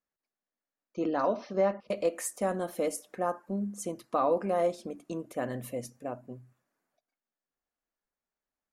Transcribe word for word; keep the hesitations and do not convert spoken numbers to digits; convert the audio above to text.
Die Laufwerke externer Festplatten sind baugleich mit internen Festplatten.